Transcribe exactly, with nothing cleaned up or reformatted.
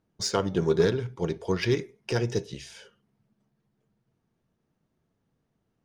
servi de modèle pour les projets caritatifs.